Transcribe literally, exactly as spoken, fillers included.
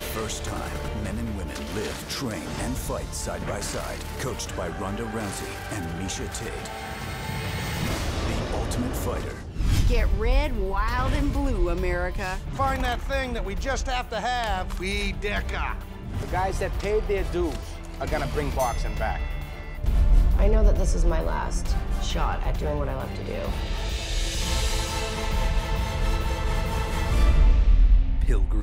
First time, men and women live, train, and fight side by side. Coached by Ronda Rousey and Miesha Tate. The Ultimate Fighter. Get red, wild, and blue, America. Find that thing that we just have to have. Bidecka. The guys that paid their dues are gonna bring boxing back. I know that this is my last shot at doing what I love to do. Pilgrim.